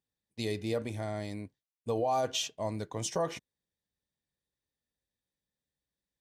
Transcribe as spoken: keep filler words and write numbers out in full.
the idea behind the watch on the construction